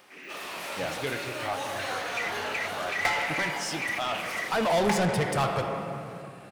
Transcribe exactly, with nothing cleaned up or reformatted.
Yeah. Let's go to TikTok. I'm always on TikTok, but